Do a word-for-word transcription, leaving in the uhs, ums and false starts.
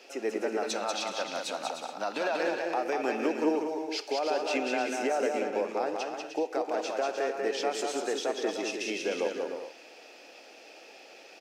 de nivel național și internațional. În al doilea rând, avem în lucru școala gimnazială din Borhanci cu o capacitate de șase sute șaptezeci și cinci de locuri.